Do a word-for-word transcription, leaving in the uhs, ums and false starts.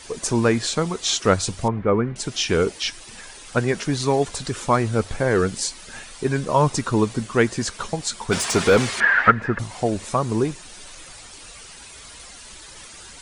but to lay so much stress upon going to church, and yet resolved to defy her parents in an article of the greatest consequence to them and to the whole family.